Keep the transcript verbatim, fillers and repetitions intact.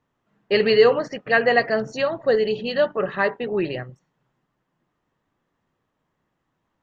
El video musical de la canción fue dirigido por Hype Williams.